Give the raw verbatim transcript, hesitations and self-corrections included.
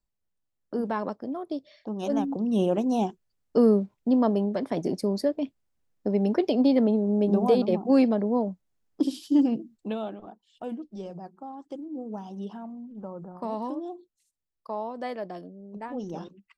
Ừ, bà bà cứ nốt đi. Tôi nghĩ là Ừm, cũng nhiều đó nha. ừ, nhưng mà mình vẫn phải dự trù trước ấy. Bởi vì mình quyết định đi là mình mình Đúng rồi, đi đúng để rồi. vui mà đúng không? Đúng rồi, đúng rồi. Ôi, lúc về bà có tính mua quà gì không? Đồ đồ các thứ Có, á. có đây là đang Mua đang gì kiểu vậy?